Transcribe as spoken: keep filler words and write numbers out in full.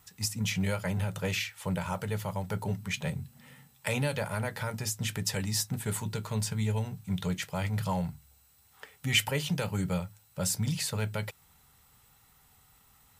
ist Ingenieur Reinhard Resch von der Haberle-Farm bei Gumpenstein, einer der anerkanntesten Spezialisten für Futterkonservierung im deutschsprachigen Raum. Wir sprechen darüber, was Milchsäurebakterien